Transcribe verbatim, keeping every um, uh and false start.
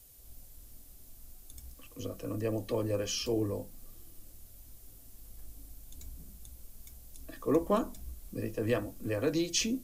scusate, lo andiamo a togliere solo, eccolo qua, vedete abbiamo le radici,